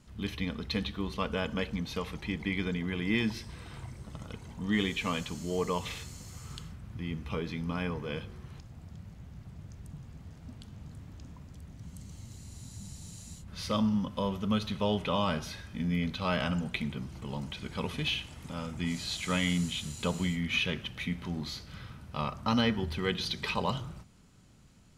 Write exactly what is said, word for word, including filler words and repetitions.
lifting up the tentacles like that, making himself appear bigger than he really is, uh, really trying to ward off the imposing male there. Some of the most evolved eyes in the entire animal kingdom belong to the cuttlefish. Uh, these strange W-shaped pupils are unable to register colour,